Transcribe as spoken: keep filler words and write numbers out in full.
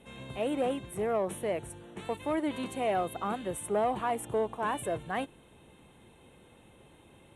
eight eight zero six for further details on the SLO High School class of nineteen